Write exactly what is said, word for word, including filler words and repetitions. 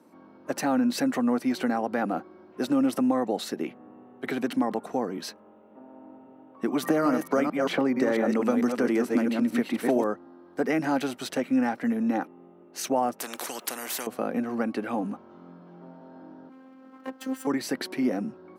A town in central northeastern Alabama is known as the Marble City because of its marble quarries. It was there on a bright, chilly day on November thirtieth, nineteen fifty-four, that Anne Hodges was taking an afternoon nap, swathed in quilts on her sofa in her rented home. At two forty-six p m,